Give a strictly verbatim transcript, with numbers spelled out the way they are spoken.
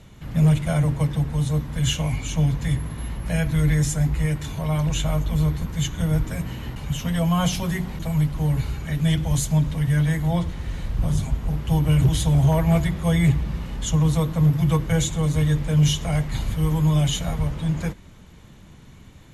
Nagy károkat okozott, és a Solti erdőrészen két halálos áldozatot is követett. És hogy a második, amikor egy nép azt mondta, hogy elég volt, az október huszonharmadikai sorozat, ami Budapestről az egyetemisták fölvonulásával tüntet.